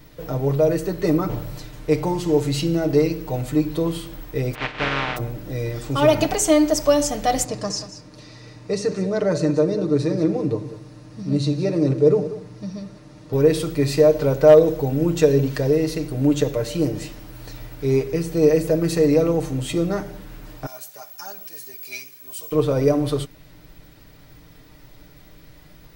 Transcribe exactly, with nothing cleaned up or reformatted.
abordar este tema eh, con su oficina de conflictos eh, que está eh, funcionando. Ahora, ¿qué precedentes puede sentar este caso? Es el primer reasentamiento que se da en el mundo, uh-huh. ni siquiera en el Perú. Uh-huh. Por eso que se ha tratado con mucha delicadeza y con mucha paciencia. Eh, este, esta mesa de diálogo funciona hasta antes de que nosotros vayamos a